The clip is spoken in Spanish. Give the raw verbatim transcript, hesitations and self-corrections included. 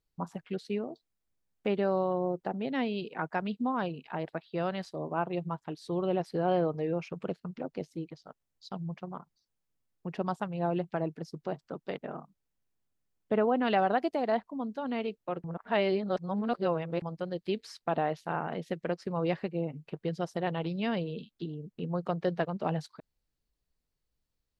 más exclusivos, pero también hay, acá mismo hay, hay regiones o barrios más al sur de la ciudad de donde vivo yo, por ejemplo, que sí, que son, son mucho más, mucho más amigables para el presupuesto, pero, pero bueno, la verdad que te agradezco un montón, Eric, porque nos está dando un montón de tips para esa, ese próximo viaje que, que pienso hacer a Nariño y, y, y muy contenta con todas las sugerencias.